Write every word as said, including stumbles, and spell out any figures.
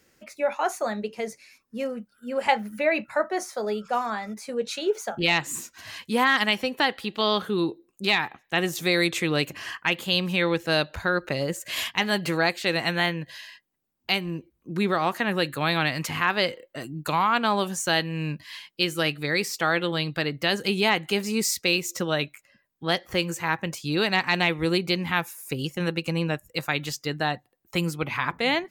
you're hustling because you you have very purposefully gone to achieve something. Yes. Yeah. And I think that people who, yeah, that is very true. Like I came here with a purpose and the direction, and then, and we were all kind of like going on it, and to have it gone all of a sudden is like very startling, but it does, yeah, it gives you space to like let things happen to you. And I, and I really didn't have faith in the beginning that if I just did that, things would happen.